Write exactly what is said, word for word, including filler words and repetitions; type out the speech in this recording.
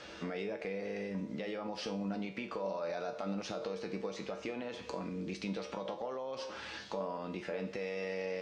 A medida que ya llevamos un año y pico adaptándonos a todo este tipo de situaciones, con distintos protocolos, con diferentes